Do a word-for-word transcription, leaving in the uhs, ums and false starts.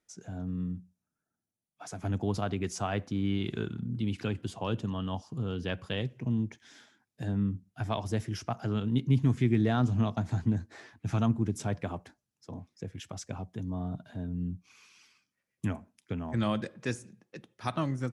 ähm, war es einfach eine großartige Zeit, die, die mich, glaube ich, bis heute immer noch äh, sehr prägt und ähm, einfach auch sehr viel Spaß, also nicht, nicht nur viel gelernt, sondern auch einfach eine, eine verdammt gute Zeit gehabt. So, sehr viel Spaß gehabt immer. Ähm, ja, genau. Genau, das Partnerorganisation